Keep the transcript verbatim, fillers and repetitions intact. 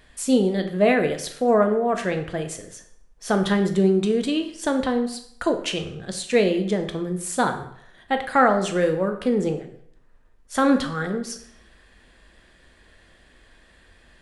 seen at various foreign watering places, sometimes doing duty, sometimes coaching a stray gentleman's son at Karlsruhe or Kinsingen, sometimes